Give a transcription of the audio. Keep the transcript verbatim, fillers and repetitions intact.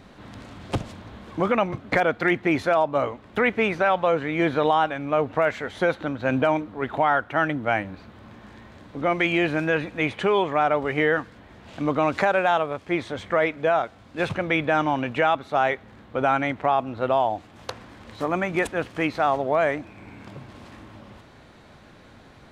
We're going to cut a three-piece elbow. Three-piece elbows are used a lot in low-pressure systems and don't require turning vanes. We're going to be using this, these tools right over here, and we're going to cut it out of a piece of straight duct. This can be done on the job site without any problems at all. So let me get this piece out of the way.